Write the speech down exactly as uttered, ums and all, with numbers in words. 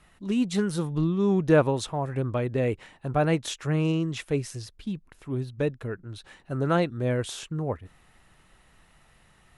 Legions of blue devils haunted him by day, and by night strange faces peeped through his bed curtains, and the nightmare snorted.